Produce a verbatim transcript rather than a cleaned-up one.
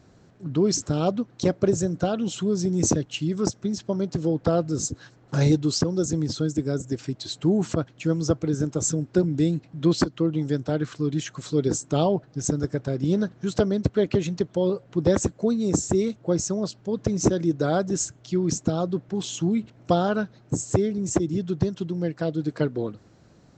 do Estado que apresentaram suas iniciativas, principalmente voltadas à redução das emissões de gases de efeito estufa. Tivemos a apresentação também do setor do inventário florístico florestal de Santa Catarina, justamente para que a gente pudesse conhecer quais são as potencialidades que o Estado possui para ser inserido dentro do mercado de carbono.